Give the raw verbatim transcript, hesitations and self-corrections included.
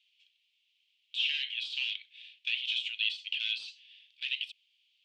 sharing his song that he just released because I think it's